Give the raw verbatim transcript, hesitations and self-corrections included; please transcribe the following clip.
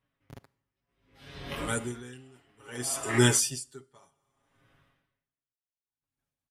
Madeleine Bresse n'insiste pas.